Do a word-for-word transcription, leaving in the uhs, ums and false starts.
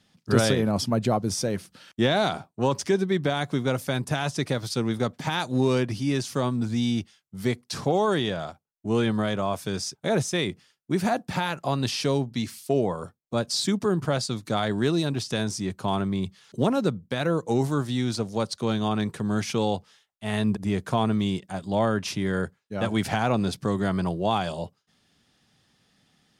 Just right. so you know, so my job is safe. Yeah. Well, it's good to be back. We've got a fantastic episode. We've got Pat Wood. He is from the Victoria William Wright office. I got to say, we've had Pat on the show before, but super impressive guy, really understands the economy. One of the better overviews of what's going on in commercial and the economy at large here yeah. that we've had on this program in a while.